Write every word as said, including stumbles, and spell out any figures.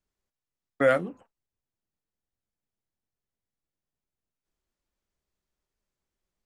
¿Real?